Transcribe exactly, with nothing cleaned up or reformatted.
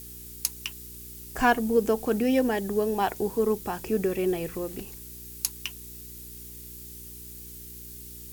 Kar budho kod yueyo maduong' mar Uhuru Park yudore Nairobi.